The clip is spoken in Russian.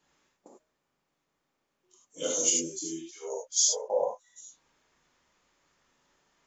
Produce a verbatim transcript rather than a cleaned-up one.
я хочу найти видео собак